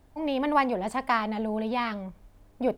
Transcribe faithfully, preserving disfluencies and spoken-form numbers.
พรุ่งนี้มันวันหยุดราชการนะรู้หรือยังหยุด